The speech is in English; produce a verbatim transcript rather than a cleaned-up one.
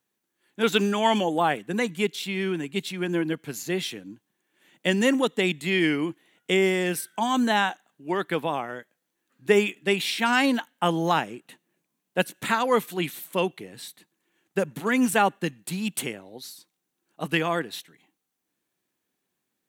There's a normal light. Then they get you and they get you in there in their position. And then what they do is on that work of art, they, they shine a light that's powerfully focused that brings out the details of the artistry.